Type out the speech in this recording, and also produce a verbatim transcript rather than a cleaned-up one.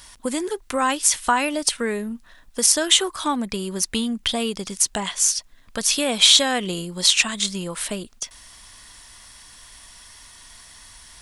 Within the bright, firelit room, the social comedy was being played at its best, but here surely was tragedy or fate.